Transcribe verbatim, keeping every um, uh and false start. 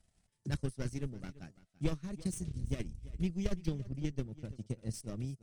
نخست وزیر موقت یا هر کس دیگری میگوید جمهوری دموکراتیک اسلامی